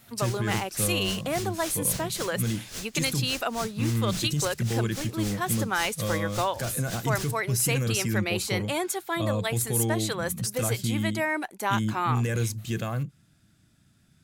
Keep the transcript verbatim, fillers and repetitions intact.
Voluma X C and the licensed specialist, you can achieve a more youthful cheek look completely customized for your goals. For important safety information and to find a licensed specialist, visit Juvederm dot com.